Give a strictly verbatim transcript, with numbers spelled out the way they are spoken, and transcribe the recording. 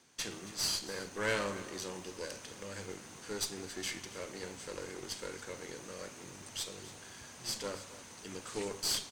Now Brown is onto that, and I have a person in the fishery department, a young fellow who was photocopiing at night and some stuff in the courts